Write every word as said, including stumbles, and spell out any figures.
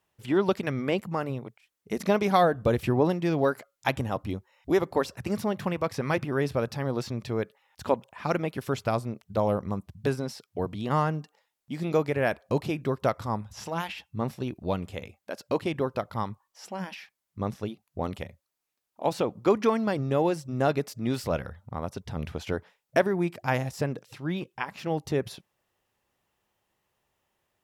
If you're looking to make money, which it's going to be hard, but if you're willing to do the work, I can help you. We have a course. I think it's only twenty bucks. It might be raised by the time you're listening to it. It's called How to Make Your First one thousand dollars a Month Business or Beyond. You can go get it at okdork.com slash monthly 1K. That's okdork.com slash monthly 1K. Also, go join my Noah's Nuggets newsletter. Wow, that's a tongue twister. Every week, I send three actionable tips